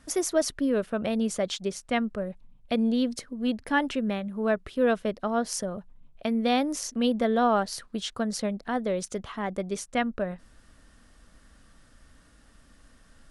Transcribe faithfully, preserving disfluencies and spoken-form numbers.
Moses was pure from any such distemper, and lived with countrymen who were pure of it also, and thence made the laws which concerned others that had the distemper.